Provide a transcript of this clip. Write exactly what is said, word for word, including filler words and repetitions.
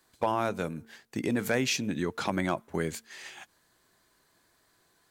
inspire them, the innovation that you're coming up with.